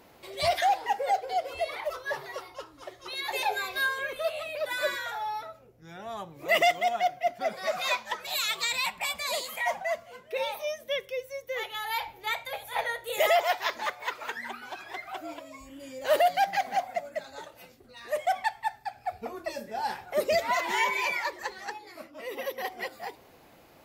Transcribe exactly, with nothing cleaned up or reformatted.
No, no, mira, agarré el plato y hice... ¿Qué hiciste? ¿Qué hiciste? Agarré el plato y se lo tiré. Sí, mira, agarré el plato. Who did that?